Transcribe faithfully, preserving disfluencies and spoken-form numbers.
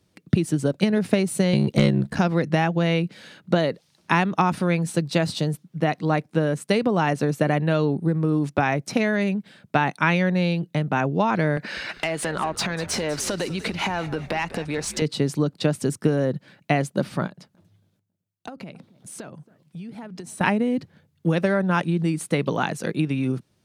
pieces of interfacing and cover it that way. But I'm offering suggestions that, like the stabilizers that I know remove by tearing, by ironing, and by water, as an alternative so that you could have the back of your stitches look just as good as the front. Okay, so you have decided whether or not you need stabilizer. Either you've